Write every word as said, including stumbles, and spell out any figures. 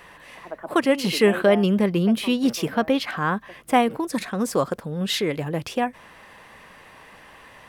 或者只是和您的邻居一起喝杯茶，在工作场所和同事聊聊天儿。